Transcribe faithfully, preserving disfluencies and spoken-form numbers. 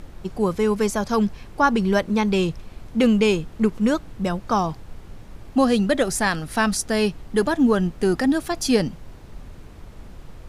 của vê o vê Giao thông qua bình luận nhan đề "Đừng để đục nước béo cò". Mô hình bất động sản farmstay được bắt nguồn từ các nước phát triển.